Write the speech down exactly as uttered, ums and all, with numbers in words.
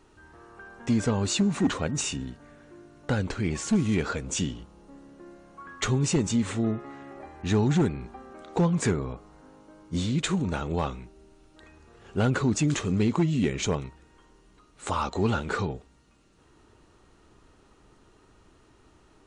缔造修复传奇，淡褪岁月痕迹，重现肌肤柔润光泽，一处难忘。兰蔻精纯玫瑰玉眼霜，法国兰蔻。